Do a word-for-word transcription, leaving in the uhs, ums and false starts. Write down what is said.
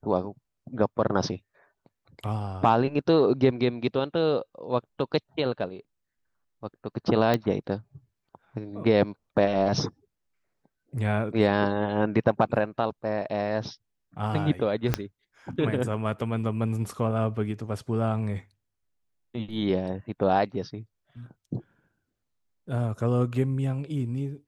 Wah, aku nggak pernah sih. Ah, Paling itu game-game gituan tuh waktu kecil kali. Waktu kecil aja itu. Game P S ya, yang di tempat rental P S. ah, Gitu aja sih. main sama teman-teman sekolah begitu pas pulang ya. Iya, itu aja sih. Ah, kalau game yang ini